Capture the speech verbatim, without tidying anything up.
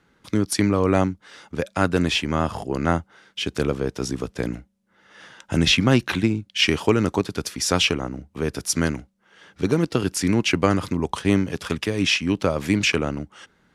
אנחנו יוצאים לעולם ועד הנשימה האחרונה שתלווה את עזיבתנו. הנשימה היא כלי שיכול לנקות את התפיסה שלנו ואת עצמנו, וגם את הרצינות שבה אנחנו לוקחים את חלקי האישיות האהבים שלנו